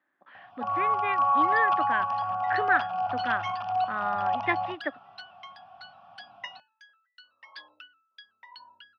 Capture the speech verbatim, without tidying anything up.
もう全然犬とかクマとかあイタチとか